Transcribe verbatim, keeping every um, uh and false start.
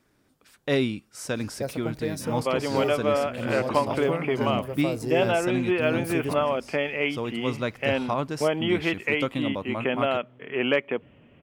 A, selling security, most of selling security software, B, then uh, selling it to now at ten eighty, so it was like the hardest when you hit eighty, you cannot elect a